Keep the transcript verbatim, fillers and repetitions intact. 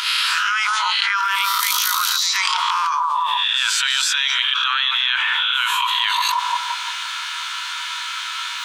Enemy for kill any creature with a Sigma O. So you're saying we could die in here?